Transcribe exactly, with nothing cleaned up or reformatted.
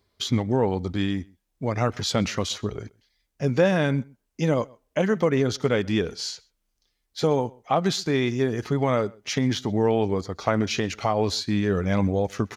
in the world to be one hundred percent trustworthy. And then, you know, everybody has good ideas. So obviously, if we want to change the world with a climate change policy or an animal welfare